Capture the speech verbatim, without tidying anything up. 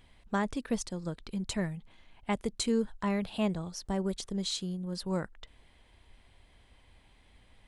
Monte Cristo looked, in turn, at the two iron handles by which the machine was worked.